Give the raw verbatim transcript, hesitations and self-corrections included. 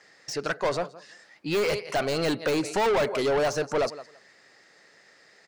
y otras cosas. Y eh, también el paid forward que yo voy a hacer por la